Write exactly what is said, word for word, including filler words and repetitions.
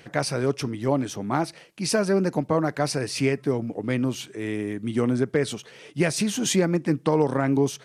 una casa de ocho millones o más, quizás deben de comprar una casa de siete o, o menos eh, millones de pesos. Y así sucesivamente en todos los rangos